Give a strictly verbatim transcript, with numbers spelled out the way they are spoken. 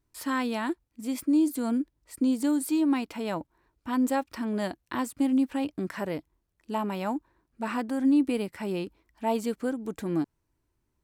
शाहया जिस्नि जुन स्निजौ जि मायथाइयाव पान्जाब थांनो आजमेरनिफ्राय ओंखारो, लामायाव बाहादुरनि बेरेखायै रायजोफोर बुथुमो।